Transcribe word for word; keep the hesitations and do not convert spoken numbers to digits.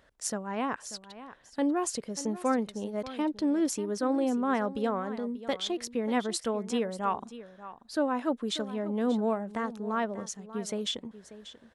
So I asked, and Rusticus informed me that Hampton Lucy was only a mile beyond, and that Shakespeare never stole deer at all. So I hope we shall hear no more of that libelous accusation.